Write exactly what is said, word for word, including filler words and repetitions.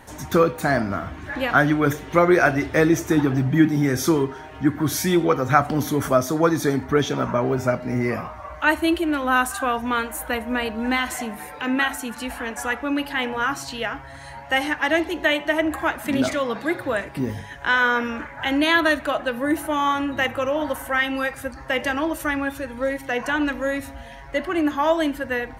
third time now. Yeah. And you were probably at the early stage of the building here, so you could see what has happened so far. So what is your impression about what's happening here? I think in the last twelve months they've made massive a massive difference. Like when we came last year, they ha I don't think they, they hadn't quite finished no. all the brickwork. Yeah. Um, and now they've got the roof on, they've got all the framework for they've done all the framework for the roof, they've done the roof, they're putting the hole in for the